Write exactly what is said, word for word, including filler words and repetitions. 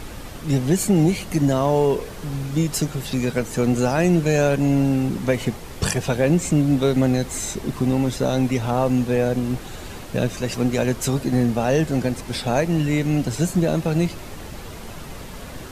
Wir wissen nicht genau, wie zukünftige Generationen sein werden, welche Präferenzen, würde man jetzt ökonomisch sagen, die haben werden. Ja, vielleicht wollen die alle zurück in den Wald und ganz bescheiden leben. Das wissen wir einfach nicht.